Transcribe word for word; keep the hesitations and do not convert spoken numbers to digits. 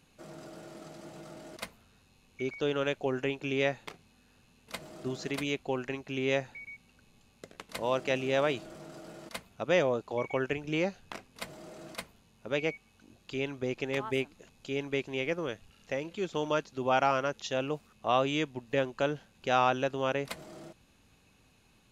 एक तो इन्होंने कोल्ड ड्रिंक ली है, दूसरी भी एक कोल्ड ड्रिंक ली है, और क्या लिया है भाई? अबे एक और कोल्ड ड्रिंक ली है। अबे क्या केन बेकने बेक केन बेकनी है क्या तुम्हें? थैंक यू सो मच, दोबारा आना। चलो आओ ये बुड्ढे अंकल, क्या हाल है तुम्हारे?